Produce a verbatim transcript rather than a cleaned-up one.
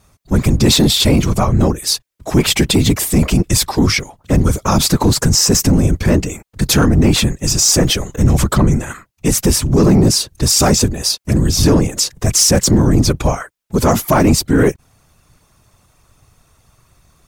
When conditions change without notice, quick strategic thinking is crucial, and with obstacles consistently impending, determination is essential in overcoming them. It's this willingness, decisiveness, and resilience that sets Marines apart. With our fighting spirit,